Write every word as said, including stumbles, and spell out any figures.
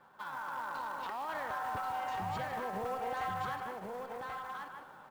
और जब होता जब होता